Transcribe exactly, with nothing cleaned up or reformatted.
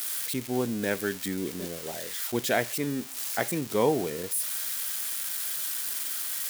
people would never do in real life, which I can I can go with.